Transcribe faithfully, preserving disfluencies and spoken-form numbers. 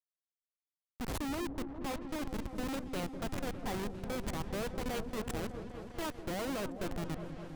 কিছুমান সুস্বাস্থ্য বিজ্ঞানী তেজপাতৰ চাৰিওফালে জাবৰ পেলাই থৈ যায়, সেয়া বৰ লজ্জাজনক।